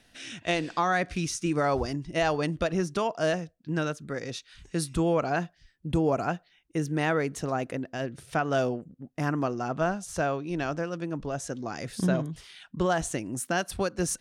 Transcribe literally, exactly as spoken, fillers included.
And R I P Steve Irwin, Irwin. But his daughter, no, that's British. His daughter, daughter is married to like an, a fellow animal lover. So, you know, they're living a blessed life. So mm-hmm. blessings. That's what this